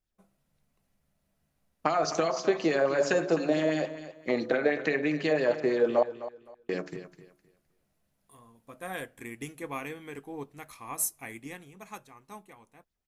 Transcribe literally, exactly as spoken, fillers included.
हाँ, स्टॉक्स पे किया है। वैसे तुमने इंट्राडे ट्रेडिंग किया या फिर लॉन्ग किया फिर? अ, पता है ट्रेडिंग के बारे में मेरे को उतना खास आइडिया नहीं है, पर हाँ जानता हूँ क्या होता है।